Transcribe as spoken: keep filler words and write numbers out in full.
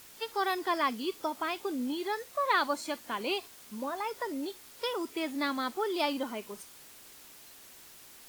करणका लागि तपाईको निरन्तर आवश्यकताले मलाई त निकै उत्तेजनामा पो ल्याइरहेको छ।